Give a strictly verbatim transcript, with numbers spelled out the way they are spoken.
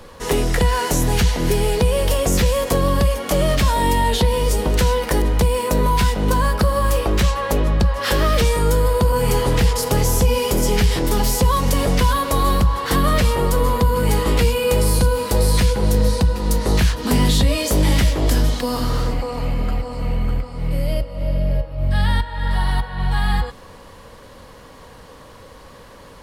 Прекрасный, великий, святой, ты моя жизнь, только ты мой покой. Аллилуйя, Спаситель, во всем ты помог. Аллилуйя, Иисус, моя жизнь — это Бог.